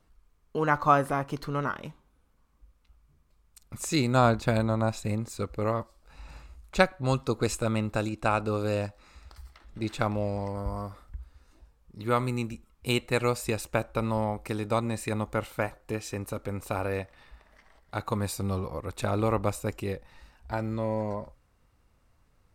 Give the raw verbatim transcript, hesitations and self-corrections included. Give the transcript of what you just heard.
una cosa che tu non hai. Sì, no, cioè non ha senso, però c'è molto questa mentalità dove, diciamo, gli uomini di etero si aspettano che le donne siano perfette senza pensare a come sono loro. Cioè a loro basta che hanno